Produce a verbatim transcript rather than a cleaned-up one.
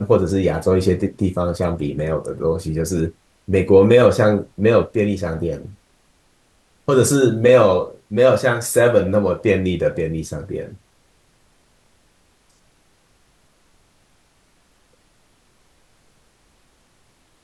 或者是亚洲一些地地方相比没有的东西，就是美国没有像没有便利商店，或者是没有没有像 Seven 那么便利的便利商店。